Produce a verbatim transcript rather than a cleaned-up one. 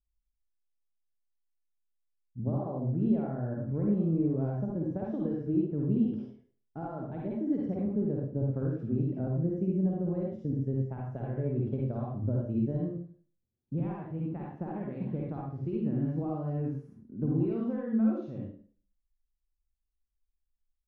Well, we are bringing you uh, something special this week. The week of, I guess, is it technically the, the first week of the season of The Witch, since this past Saturday we kicked off the season? Yeah, I think that Saturday kicked off the season, as well as the wheels are in motion.